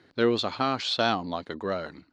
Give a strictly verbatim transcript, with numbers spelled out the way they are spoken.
There was a harsh sound like a groan.